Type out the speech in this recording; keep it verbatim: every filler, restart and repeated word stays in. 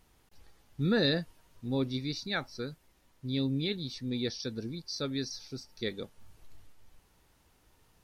"My, młodzi wieśniacy, nie umieliśmy jeszcze drwić sobie z wszystkiego."